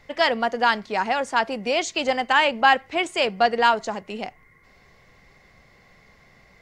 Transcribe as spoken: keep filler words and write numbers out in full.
कर मतदान किया है और साथ ही देश की जनता एक बार फिर से बदलाव चाहती है।